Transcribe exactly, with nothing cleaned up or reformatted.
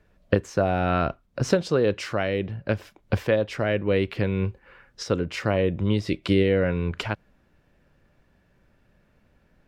It's uh, essentially a trade, a, a fair trade where you can sort of trade music gear and cat